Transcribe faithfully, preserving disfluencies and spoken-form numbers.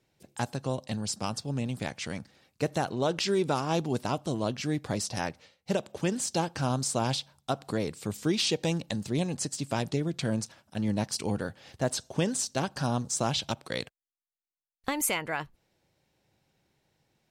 ethical, and responsible manufacturing. Get that luxury vibe without the luxury price tag. Hit up quince.com slash upgrade for free shipping and three sixty-five day returns on your next order. That's quince.com slash upgrade. I'm Sandra.